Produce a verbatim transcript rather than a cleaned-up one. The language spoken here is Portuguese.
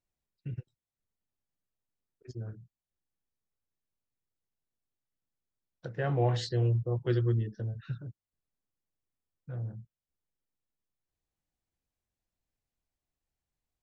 Uhum. Pois é. Até a morte tem um- uma coisa bonita, né? É.